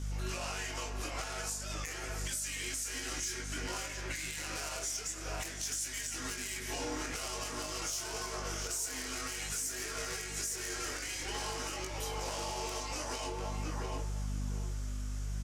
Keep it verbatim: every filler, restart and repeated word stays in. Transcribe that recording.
Line up the mask. If you see a sailor ship, it might be your last. Get your season ready for a dollar on shore. A sailor ain't a sailor, ain't a sailor anymore. All on the rope, on the rope.